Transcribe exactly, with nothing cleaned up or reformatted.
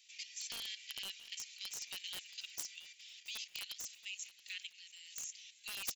It's, uh, um, as regards to where the leather comes from, but you can get lots of amazing organic leathers. We use